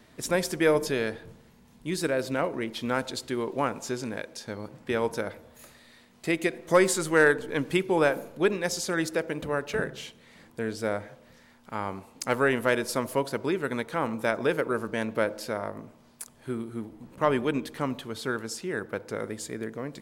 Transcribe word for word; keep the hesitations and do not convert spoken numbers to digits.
It's nice to be able to use it as an outreach and not just do it once, isn't it? To be able to take it places where, and people that wouldn't necessarily step into our church. There's a, um, I've already invited some folks I believe are going to come that live at Riverbend, but um, who, who probably wouldn't come to a service here, but uh, they say they're going to